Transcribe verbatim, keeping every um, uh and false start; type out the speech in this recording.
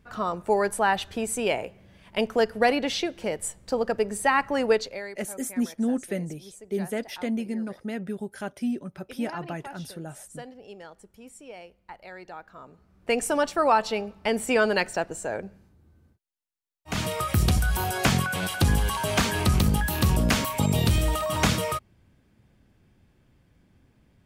com forward slash PCA and click Ready to Shoot Kits to look up exactly which area. Es ist nicht notwendig, den Selbstständigen noch mehr Bürokratie und Papierarbeit anzulasten. Send an email to P C A at A R R I dot com. Thanks so much for watching and see you on the next episode.